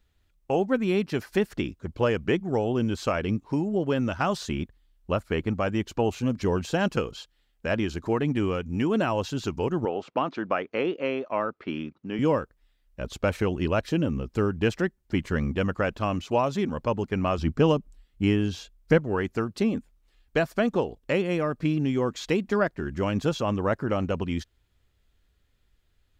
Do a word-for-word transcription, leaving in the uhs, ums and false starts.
over the age of fifty could play a big role in deciding who will win the House seat left vacant by the expulsion of George Santos. That is according to a new analysis of voter rolls sponsored by A A R P New York. That special election in the third District, featuring Democrat Tom Suozzi and Republican Mazi Pilip, is February thirteenth. Beth Finkel, A A R P New York State Director, joins us on the record on W.